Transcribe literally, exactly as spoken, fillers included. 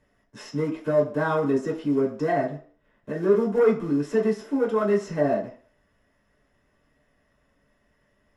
The snake fell down as if he were dead, and Little Boy Blue set his foot on his head.